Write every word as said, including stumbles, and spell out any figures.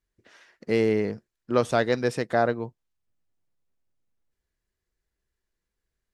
eh, lo saquen de ese cargo.